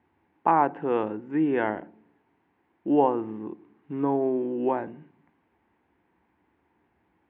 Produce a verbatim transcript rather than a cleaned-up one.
but there was no one.